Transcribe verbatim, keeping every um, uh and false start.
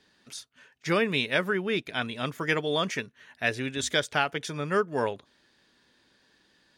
Join me every week on The Unforgettable Luncheon as we discuss topics in the nerd world.